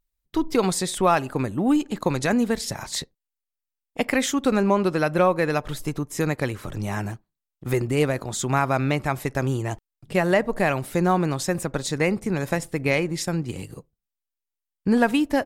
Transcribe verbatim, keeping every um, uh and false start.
tutti omosessuali come lui e come Gianni Versace. È cresciuto nel mondo della droga e della prostituzione californiana. Vendeva e consumava metanfetamina, che all'epoca era un fenomeno senza precedenti nelle feste gay di San Diego. Nella vita